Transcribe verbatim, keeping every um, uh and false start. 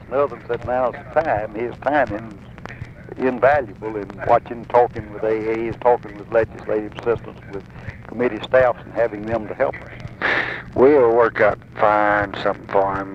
Others that now's time, his timing's invaluable in watching, talking with A As, talking with legislative assistants, with committee staffs, and having them to help us. We'll work out, find something for him.